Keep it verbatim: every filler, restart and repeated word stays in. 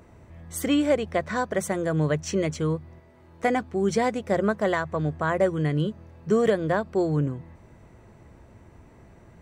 శ్రీహరి కథాప్రసంగము వచ్చినచో తన పూజాది కర్మకలాపము పాడగునని దూరంగా పోవును.